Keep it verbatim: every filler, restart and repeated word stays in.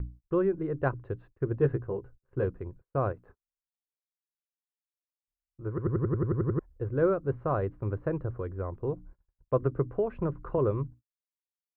brilliantly adapted to the difficult sloping site. The roof is lower at the sides than the center, for example, but the proportion of column